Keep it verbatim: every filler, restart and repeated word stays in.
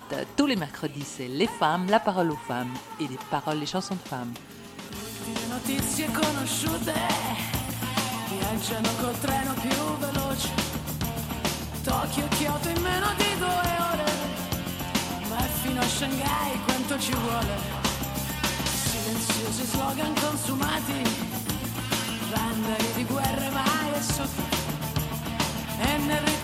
Tous les mercredis, c'est les femmes, la parole aux femmes et les paroles, les chansons de femmes. Notizie conosciute viaggiano col treno più veloce. Tokyo, Kyoto in meno di due ore, ma fino a Shanghai quanto ci vuole? Silenziosi slogan consumati, banderi di guerre mai asciutte, e nel ritmo